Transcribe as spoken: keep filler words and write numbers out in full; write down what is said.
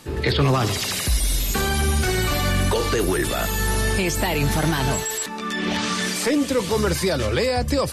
Eso no vale. COPE Huelva. Estar informado. Centro Comercial Olea te ofrece